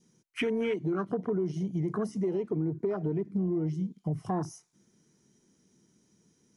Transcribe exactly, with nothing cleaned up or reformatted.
Pionnier de l'anthropologie, il est considéré comme le père de l'ethnologie en France.